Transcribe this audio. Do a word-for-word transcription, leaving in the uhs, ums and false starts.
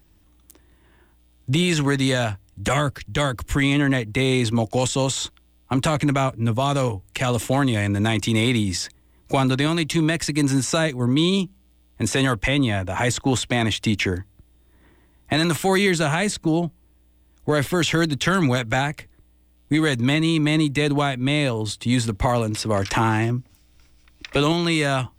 These were the uh, dark, dark pre-internet days, mocosos. I'm talking about Novato, California in the nineteen eighties, cuando the only two Mexicans in sight were me and Senor Peña, the high school Spanish teacher. And in the four years of high school, where I first heard the term wetback, we read many, many dead white males, to use the parlance of our time. But only uh,